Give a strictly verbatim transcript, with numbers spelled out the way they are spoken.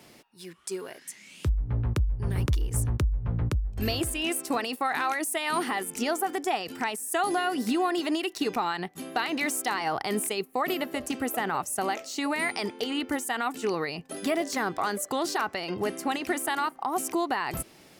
you do it. Nikes. Macy's twenty-four hour sale has deals of the day priced so low you won't even need a coupon. Find your style and save forty to fifty percent off select shoewear and eighty percent off jewelry. Get a jump on school shopping with twenty percent off all school bags.